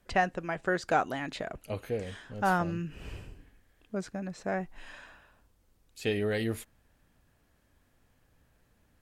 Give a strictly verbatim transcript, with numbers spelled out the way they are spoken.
tenth of my first Gotland show. Okay. That's um, fun. What was I going to say? So you're right. You're